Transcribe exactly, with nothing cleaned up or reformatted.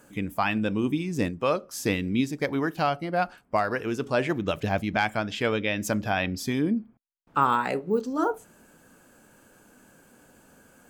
You can find the movies and books and music that we were talking about. Barbara, it was a pleasure. We'd love to have you back on the show again sometime soon. I would love